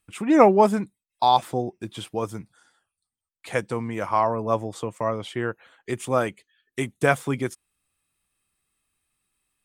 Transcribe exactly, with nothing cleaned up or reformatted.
which, you know, wasn't awful. It just wasn't Kento Miyahara level so far this year. It's like, it definitely gets